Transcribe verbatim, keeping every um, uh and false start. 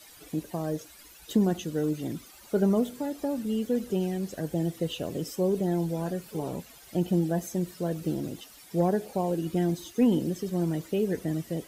can cause too much erosion. For the most part, though, beaver dams are beneficial. They slow down water flow and can lessen flood damage. Water quality downstream, this is one of my favorite benefits,